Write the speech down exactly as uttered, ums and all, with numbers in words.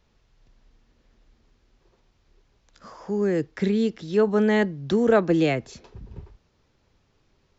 хуе крик ебаная дура блядь